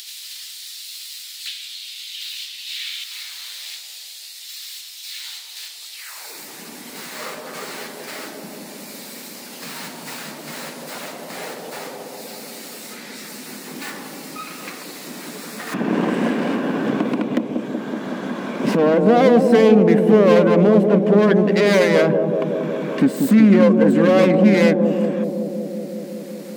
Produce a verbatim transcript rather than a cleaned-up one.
So as I was saying before, the most important area to seal is right here.